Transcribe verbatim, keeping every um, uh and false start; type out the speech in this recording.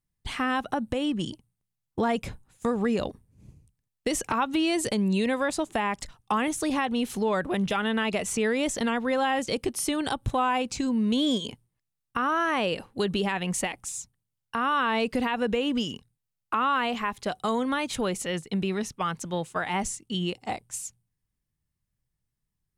have a baby. Like, for real. This obvious and universal fact honestly had me floored when John and I got serious and I realized it could soon apply to me. I would be having sex. I could have a baby. I have to own my choices and be responsible for sex.